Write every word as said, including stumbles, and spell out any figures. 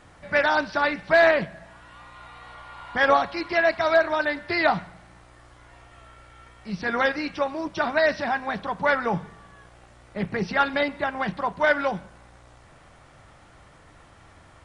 esperanza y fe. Pero aquí tiene que haber valentía. Y se lo he dicho muchas veces a nuestro pueblo, especialmente a nuestro pueblo